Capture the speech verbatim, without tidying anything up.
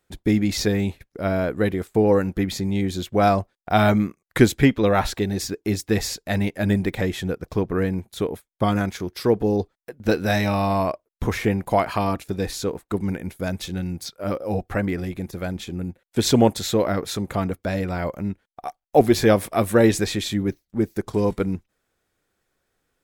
B B C, uh, Radio four and B B C News as well. Um, because people are asking, is is this any an indication that the club are in sort of financial trouble, that they are pushing quite hard for this sort of government intervention and uh, or Premier League intervention, and for someone to sort out some kind of bailout. And obviously, I've I've raised this issue with, with the club, and